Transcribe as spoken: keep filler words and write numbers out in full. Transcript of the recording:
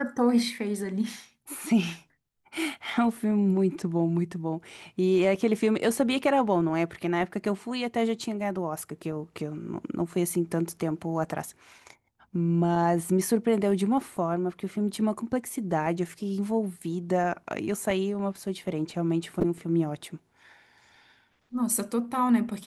Torres fez ali. Sim, é um filme muito bom, muito bom. E é aquele filme, eu sabia que era bom, não é? Porque na época que eu fui até já tinha ganhado o Oscar, que eu, que eu não, não fui assim tanto tempo atrás. Mas me surpreendeu de uma forma, porque o filme tinha uma complexidade, eu fiquei envolvida e eu saí uma pessoa diferente. Realmente foi um filme ótimo. Nossa, total, né? Porque